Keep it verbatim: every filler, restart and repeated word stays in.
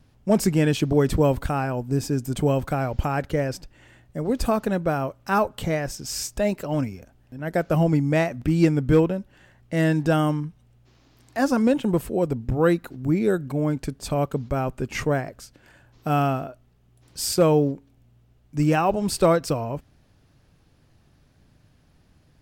Once again, it's your boy twelve Kyle. This is the twelve Kyle podcast, and we're talking about Outkast's Stankonia. And I got the homie Matt B in the building. And um, as I mentioned before the break, we are going to talk about the tracks. Uh, so the album starts off.